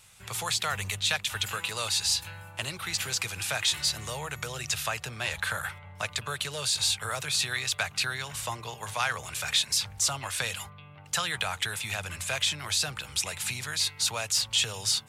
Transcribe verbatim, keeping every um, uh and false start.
Before starting, get checked for tuberculosis. An increased risk of infections and lowered ability to fight them may occur, like tuberculosis or other serious bacterial, fungal, or viral infections. Some are fatal. Tell your doctor if you have an infection or symptoms like fevers, sweats, chills,